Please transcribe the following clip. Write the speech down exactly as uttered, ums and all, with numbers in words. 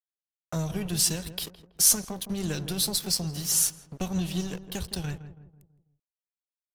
un rue de Sercq, cinquante mille deux cent soixante-dix Borneville-Carteret